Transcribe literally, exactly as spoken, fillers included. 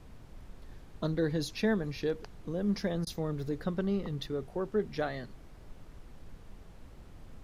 Under his chairmanship, Lim transformed the company into a corporate giant.